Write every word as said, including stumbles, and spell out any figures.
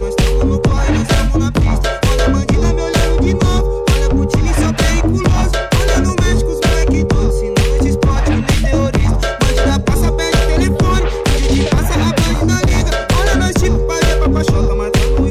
Nós tamo no corre, nós tamo na pista. Olha a bandida me olhando de novo. Olha pro time, seu periculoso. Olha no mexe com os moleque todos. Se não é de esporte, nem terrorista. Bandida passa, pede telefone. A gente passa, a bandida liga. Olha nós tipo, parei pra pachoca, matando.